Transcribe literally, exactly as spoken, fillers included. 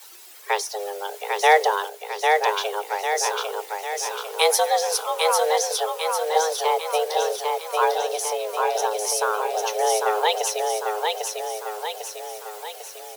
Preston and Logan. They're done. They're done. Actually help write this song. And so there's this overall message of Bill and Ted thinking our legacy is on the song, which really their legacy, their legacy, their legacy, their legacy.